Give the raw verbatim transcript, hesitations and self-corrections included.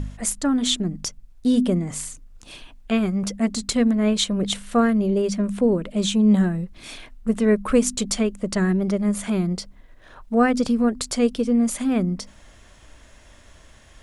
astonishment, eagerness, and a determination which finally led him forward, as you know, with the request to take the diamond in his hand. Why did he want to take it in his hand?